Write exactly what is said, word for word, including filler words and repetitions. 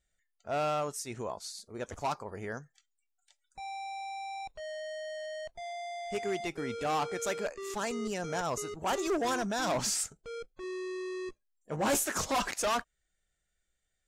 Uh, let's see, who else? We got the clock over here. Hickory dickory dock. It's like, find me a mouse. Why do you want a mouse? And why is the clock talking?